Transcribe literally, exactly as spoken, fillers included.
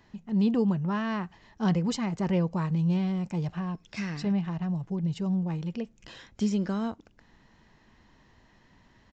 อันนี้ดูเหมือนว่าเด็กผู้ชายอาจจะเร็วกว่าในแง่กายภาพใช่ไหมคะถ้าหมอพูดในช่วงวัยเล็กๆจริงๆก็